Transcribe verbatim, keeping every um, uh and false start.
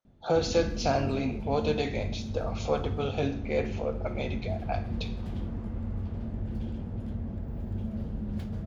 Herseth Sandlin voted against the Affordable Health Care for America Act.